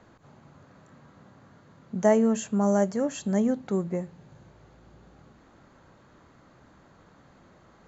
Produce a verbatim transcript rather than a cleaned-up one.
даешь молодежь на ютубе